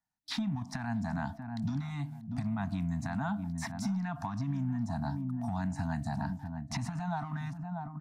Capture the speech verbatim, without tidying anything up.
키 못 자란 자나, 눈에 백막이 있는 자나, 습진이나 버짐이 있는 자나, 고환상한 자나, 제사장 아론의